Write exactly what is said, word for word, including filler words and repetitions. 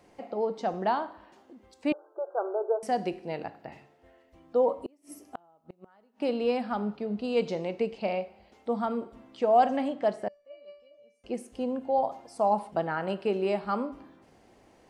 तो चमड़ा फिश के चमड़े जैसा दिखने लगता है। तो इस बीमारी के लिए हम, क्योंकि ये जेनेटिक है, तो हम क्योर नहीं कर सकते, लेकिन इसकी स्किन को सॉफ्ट बनाने के लिए हम